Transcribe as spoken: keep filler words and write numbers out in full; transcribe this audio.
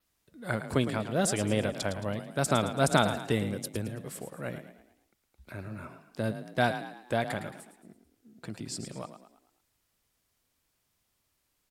uh, Queen Consort. That's like a made up title, right? That's not a, that's not a thing that's been there before, right? I don't know. That that that kind of confuses me a lot.